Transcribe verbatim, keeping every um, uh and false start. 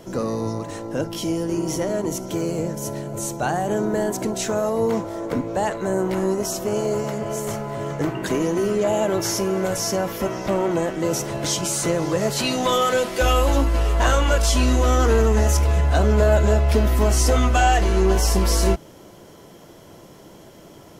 gold, Hercules and his gifts, and Spider-Man's control, and Batman with his fist. And clearly I don't see myself upon that list. But she said, where'd you wanna go? How much you wanna risk? I'm not looking for somebody with some super